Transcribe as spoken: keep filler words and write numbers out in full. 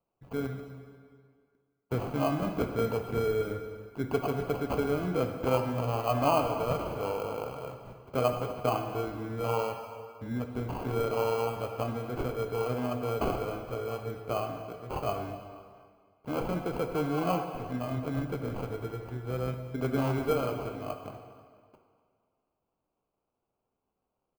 il pensiero, la tendenza del governo della distante, sai? Come sempre stato uno, fondamentalmente pensa che deve vivere, che dobbiamo vivere la giornata.